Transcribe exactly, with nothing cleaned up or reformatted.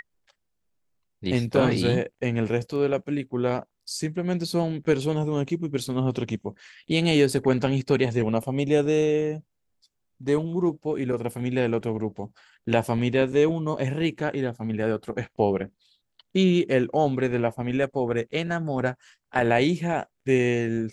Listo, y Entonces, en el resto de la película, simplemente son personas de un equipo y personas de otro equipo. Y en ellos se cuentan historias de una familia de, de un grupo y la otra familia del otro grupo. La familia de uno es rica y la familia de otro es pobre. Y el hombre de la familia pobre enamora a la hija del